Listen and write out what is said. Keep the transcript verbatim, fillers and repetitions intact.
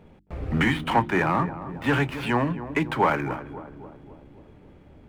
Bus trente et un, direction Étoile.